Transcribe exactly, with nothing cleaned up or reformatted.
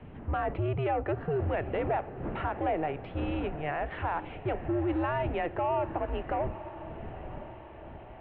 มาที่เดียวก็คือเหมือนได้แบบพักหลายๆที่อย่างเงี้ยค่ะอย่างพูลวิลล่าอย่างเงี้ยก็ตอนนี้ก็